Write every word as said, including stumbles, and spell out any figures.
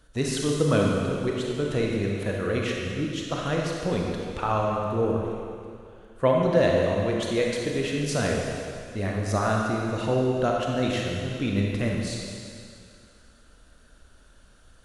This was the moment at which the Batavian Federation reached the highest point of power and glory. From the day on which the expedition sailed, the anxiety of the whole Dutch nation had been intense.